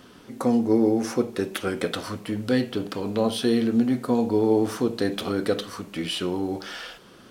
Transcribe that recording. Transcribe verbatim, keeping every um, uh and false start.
Congo, faut être quatre foutus bêtes pour danser le menu Congo, faut être quatre foutus sots.